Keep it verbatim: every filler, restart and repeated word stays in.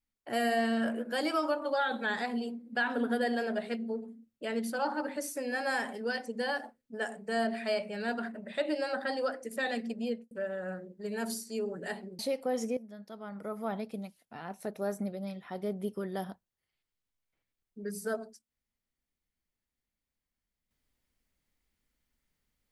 آه غالبا برضو بقعد مع اهلي، بعمل الغدا اللي انا بحبه. يعني بصراحة بحس ان انا الوقت ده، لا ده الحياة. يعني انا بح- بحب ان انا اخلي وقت فعلا كبير آه لنفسي ولاهلي. شيء كويس جدا طبعا، برافو عليك انك عارفة توازني بين الحاجات دي كلها. بالظبط.